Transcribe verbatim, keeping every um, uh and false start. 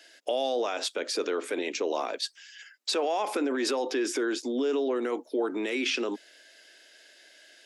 all aspects of their financial lives. So often the result is there's little or no coordination